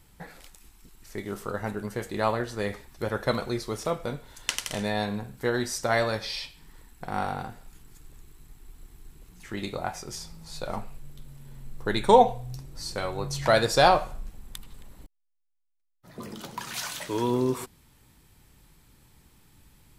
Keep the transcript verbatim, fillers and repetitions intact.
Figure for one hundred fifty dollars, they better come at least with something. And then very stylish uh, three D glasses. So pretty cool. So let's try this out. Ooh.